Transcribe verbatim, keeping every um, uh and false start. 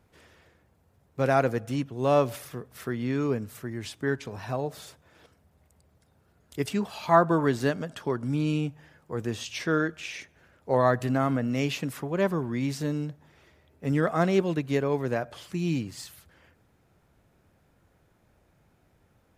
But out of a deep love for, for you and for your spiritual health, if you harbor resentment toward me or this church or our denomination for whatever reason, and you're unable to get over that, please